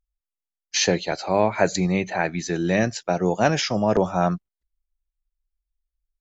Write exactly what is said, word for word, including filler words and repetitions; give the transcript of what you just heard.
شرکتها هزینه تعویض لنت و روغن شما رو هم